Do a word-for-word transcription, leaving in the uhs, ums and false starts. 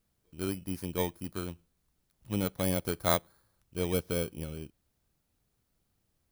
really decent goalkeeper when they're playing at their top. They're with it, you know,